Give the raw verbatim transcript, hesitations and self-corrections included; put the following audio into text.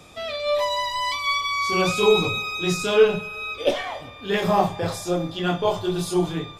Cela sauve les seules, les rares personnes qu'il importe de sauver.